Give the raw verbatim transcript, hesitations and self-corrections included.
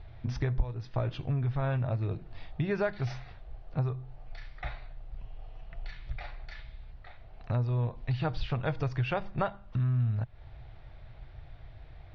Das Skateboard ist falsch umgefallen. Also, wie gesagt, das, also, also, ich habe es schon öfters geschafft. Na, mh.